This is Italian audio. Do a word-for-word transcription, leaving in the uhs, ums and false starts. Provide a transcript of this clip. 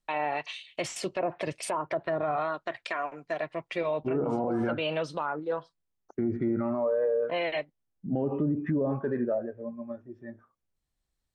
è, è super attrezzata per, per camper, è proprio Io ho predisposta voglia. bene, o sbaglio? Sì, sì, no, no, è Eh, molto di più anche dell'Italia, secondo me, sì, sì.